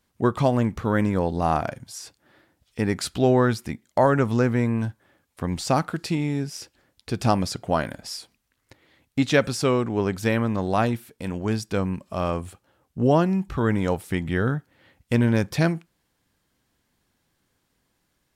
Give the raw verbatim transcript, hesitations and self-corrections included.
we're calling Perennial Lives. It explores the art of living from Socrates to Thomas Aquinas. Each episode will examine the life and wisdom of one perennial figure in an attempt